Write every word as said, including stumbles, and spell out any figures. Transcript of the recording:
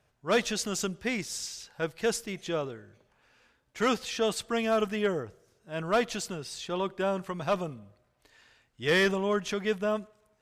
Righteousness and peace have kissed each other. Truth shall spring out of the earth, and righteousness shall look down from heaven. Yea, the Lord shall give them